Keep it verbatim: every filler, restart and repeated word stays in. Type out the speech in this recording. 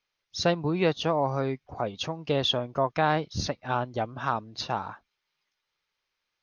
細妹約左我去葵涌嘅上角街食晏飲下午茶